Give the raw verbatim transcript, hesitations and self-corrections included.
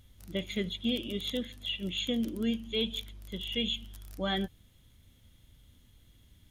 Даҽаӡәгьы, Иусуф дшәымшьын, уи ҵеџьк дҭашәыжь, уаанӡа